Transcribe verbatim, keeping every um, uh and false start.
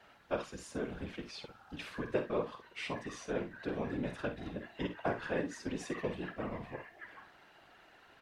par ses seules réflexions. Il faut d'abord chanter seul devant des maîtres habiles et après se laisser conduire par leur voix.